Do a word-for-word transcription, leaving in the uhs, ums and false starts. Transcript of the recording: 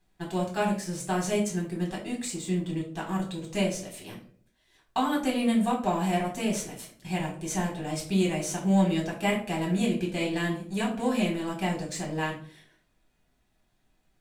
tuhatkahdeksansataaseitsemänkymmentäyksi syntynyttä Arthur Tesleffiä. Aatelinen vapaaherra Teslef herätti säätyläispiireissä huomiota kärkkäillä mielipiteillään ja boheemilla käytöksellään.